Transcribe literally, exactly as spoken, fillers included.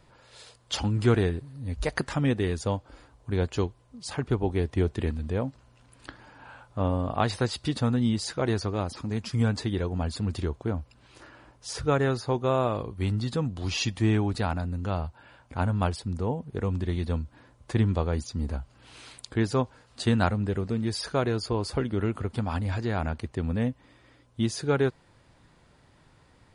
정결의 깨끗함에 대해서 우리가 쭉 살펴보게 되어드렸는데요. 어, 아시다시피 저는 이 스가랴서가 상당히 중요한 책이라고 말씀을 드렸고요. 스가랴서가 왠지 좀 무시되어 오지 않았는가라는 말씀도 여러분들에게 좀 드린 바가 있습니다. 그래서 제 나름대로도 이제 스가랴서 설교를 그렇게 많이 하지 않았기 때문에 이 스가랴